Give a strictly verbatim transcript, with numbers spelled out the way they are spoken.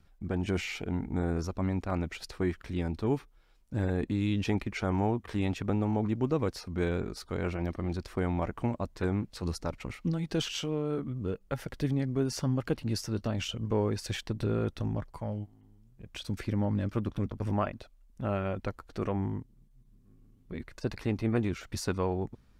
będziesz zapamiętany przez twoich klientów i dzięki czemu klienci będą mogli budować sobie skojarzenia pomiędzy twoją marką, a tym, co dostarczasz. No i też efektywnie jakby sam marketing jest wtedy tańszy, bo jesteś wtedy tą marką, czy tą firmą, nie wiem, produktem top of mind, tak, którą wtedy klient nie będzie już wpisywał